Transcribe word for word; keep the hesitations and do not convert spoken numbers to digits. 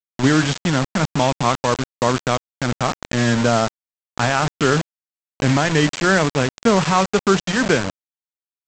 we were just, you know, kind of small talk, barber, barbershop kind of talk. And uh, I asked her, in my nature, I was like, so how's the first year been?